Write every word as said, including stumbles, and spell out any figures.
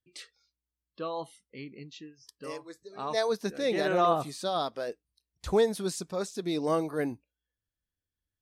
Dolph, eight inches. Dolph. It was, that was the thing. I don't know off. if you saw, but Twins was supposed to be Lundgren